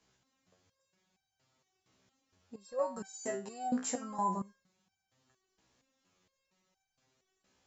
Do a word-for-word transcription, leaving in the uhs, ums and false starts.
йога с сергеем черновым